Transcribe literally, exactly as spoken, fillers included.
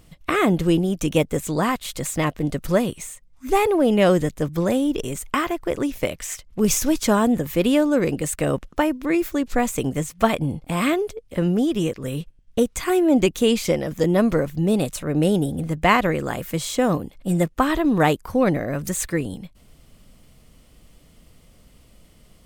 And we need to get this latch to snap into place. Then we know that the blade is adequately fixed. We switch on the video laryngoscope by briefly pressing this button, and immediately, a time indication of the number of minutes remaining in the battery life is shown in the bottom right corner of the screen.